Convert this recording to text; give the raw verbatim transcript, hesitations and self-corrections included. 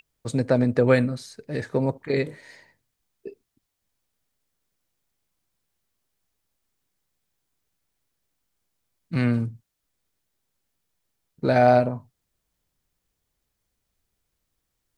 los netamente buenos. Es como que mm, claro.